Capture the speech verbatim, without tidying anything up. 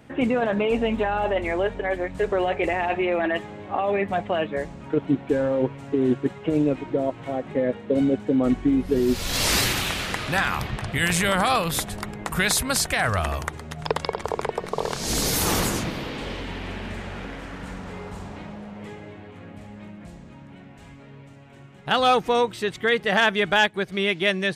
You do an amazing job, and your listeners are super lucky to have you, and it's always my pleasure. Chris Mascaro is the king of the golf podcast. Don't miss him on Tuesdays. Now, here's your host, Chris Mascaro. Hello, folks. It's great to have you back with me again this